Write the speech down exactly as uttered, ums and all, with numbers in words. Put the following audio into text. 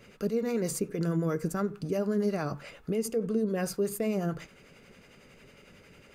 But it ain't a secret no more because I'm yelling it out. Mister Blue messed with Sam.